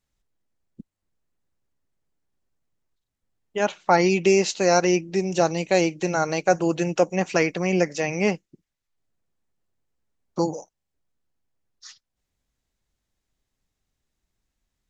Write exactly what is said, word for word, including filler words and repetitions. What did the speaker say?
यार five days तो यार, एक दिन जाने का एक दिन आने का, दो दिन तो अपने फ्लाइट में ही लग जाएंगे। तो